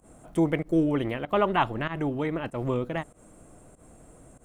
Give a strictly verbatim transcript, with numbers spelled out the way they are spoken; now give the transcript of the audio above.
จูนเป็นกูอะไรเงี้ยแล้วก็ลองด่าหัวหน้าดูเว้ยมันอาจจะเวิร์กก็ได้